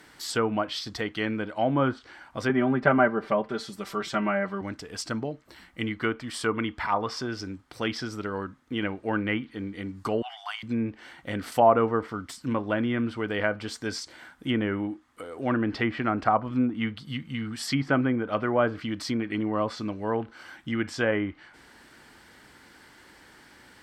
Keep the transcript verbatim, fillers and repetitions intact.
so much to take in that almost, I'll say the only time I ever felt this was the first time I ever went to Istanbul, and you go through so many palaces and places that are, you know, ornate and, and gold laden and fought over for millenniums, where they have just this, you know, ornamentation on top of them. You, you, you see something that otherwise, if you had seen it anywhere else in the world, you would say,